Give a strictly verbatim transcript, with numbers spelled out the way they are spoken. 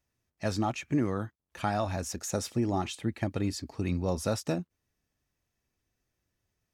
As an entrepreneur, Kyle has successfully launched three companies, including Wellzesta,